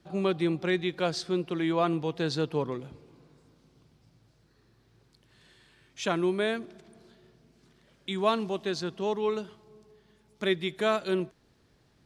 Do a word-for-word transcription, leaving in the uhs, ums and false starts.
Acum din predica Sfântului Ioan Botezătorul. Și anume, Ioan Botezătorul predica în